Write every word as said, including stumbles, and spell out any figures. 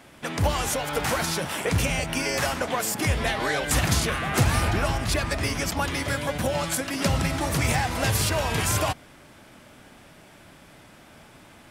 The buzz off the pressure, it can't get under our skin, that real texture. Longevity is money in report to the only move we have left, surely start.